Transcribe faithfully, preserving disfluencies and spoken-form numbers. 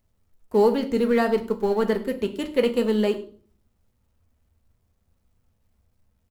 கோவில் திருவிழாவிற்கு போவதற்கு டிக்கெட் கிடைக்கவில்லை.